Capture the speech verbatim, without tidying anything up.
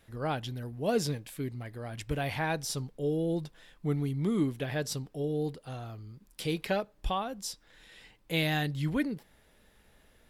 garage, and there wasn't food in my garage, but I had some old, when we moved, I had some old um, K-Cup pods, and you wouldn't